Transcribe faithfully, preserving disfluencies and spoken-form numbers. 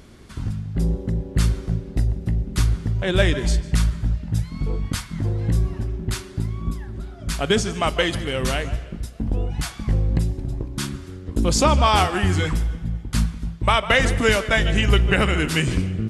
Hey, ladies. Uh, this is my bass player, right? For some odd reason, my bass player thinks he look better than me.